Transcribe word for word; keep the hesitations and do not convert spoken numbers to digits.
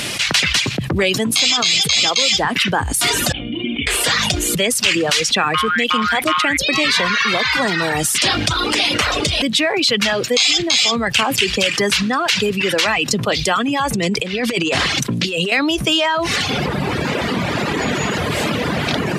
Raven-Symone's Double Dutch Bus. This video is charged with making public transportation look glamorous. The jury should note that being a former Cosby kid does not give you the right to put Donny Osmond in your video. You hear me, Theo?